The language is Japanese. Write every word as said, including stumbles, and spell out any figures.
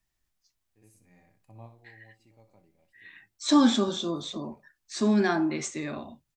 ですね。卵持ち係が一人。そうそうそうそう。そうなんですよ。